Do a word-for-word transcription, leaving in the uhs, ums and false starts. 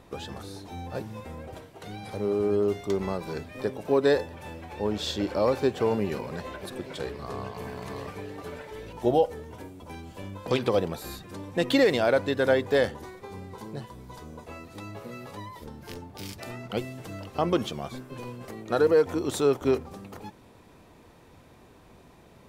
とします。はい、軽く混ぜて、ここで美味しい合わせ調味料をね作っちゃいます。ごぼうポイントがありますね。綺麗に洗っていただいてね、はい、半分にします。なるべく薄く